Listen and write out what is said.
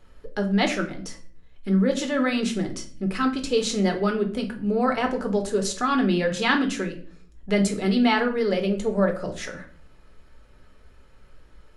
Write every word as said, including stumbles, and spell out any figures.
of measurement and rigid arrangement and computation that one would think more applicable to astronomy or geometry than to any matter relating to horticulture.